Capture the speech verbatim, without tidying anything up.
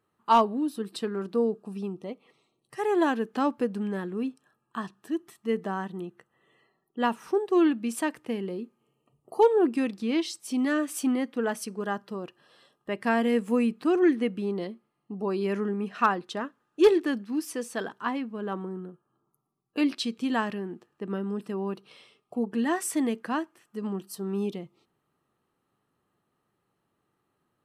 Auzul celor două cuvinte care îl arătau pe dumnealui atât de darnic. La fundul bisactelei, conul Gheorghe ținea sinetul asigurator, pe care voitorul de bine, boierul Mihalcea, îl dăduse să-l aibă la mână. Îl citi la rând, de mai multe ori, cu glas înecat de mulțumire.